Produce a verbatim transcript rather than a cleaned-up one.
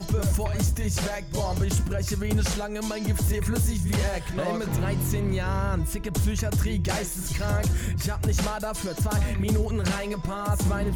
Bevor ich dich wegbombe, ich spreche wie eine Schlange, mein Gift zähflüssig wie Eggnog. Ey, mit dreizehn Jahren, ficke Psychiatrie, geisteskrank. Ich hab nicht mal dafür zwei Minuten reingepasst. Meine